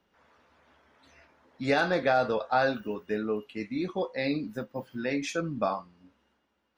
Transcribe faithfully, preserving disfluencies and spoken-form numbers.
Y ha negado algo de lo que dijo en The Population Bomb.